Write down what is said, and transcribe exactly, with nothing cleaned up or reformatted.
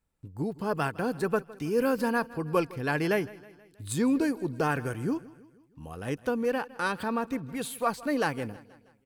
गुफाबाट जब तेह्रजना फुटबल खेलाडीलाई जिउँदै उद्धार गरियो, मलाई त मेरा आँखामाथि विश्वास नै लागेन।